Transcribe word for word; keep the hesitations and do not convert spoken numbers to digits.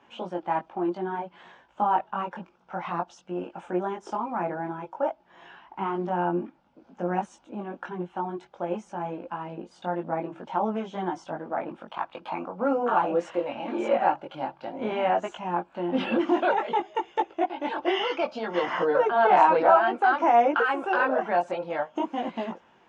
commercials at that point, and I thought I could perhaps be a freelance songwriter, and I quit. And um, the rest, you know, kind of fell into place. I, I started writing for television. I started writing for Captain Kangaroo. I, I was going to ask yeah. about the Captain. Yes. Yeah, the Captain. We will get to your real career, honestly. But I'm, okay. I'm, I'm, I'm regressing here.